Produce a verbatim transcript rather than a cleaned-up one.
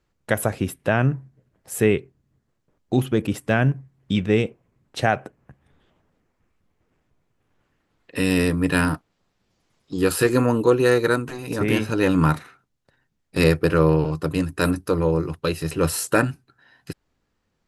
Kazajistán, C, Uzbekistán y D, Chad. Eh, mira, yo sé que Mongolia es grande y no tiene Sí, salida al mar, eh, pero también están estos lo- los países, los están.